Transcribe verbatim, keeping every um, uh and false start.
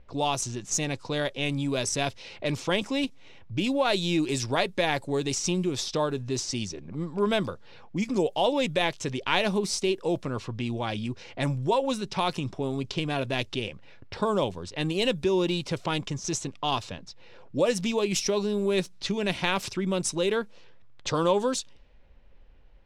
losses at Santa Clara and U S F. And frankly, B Y U is right back where they seem to have started this season. Remember, we can go all the way back to the Idaho State opener for B Y U, and what was the talking point when we came out of that game? Turnovers and the inability to find consistent offense. What is B Y U struggling with two and a half, three months later? Turnovers.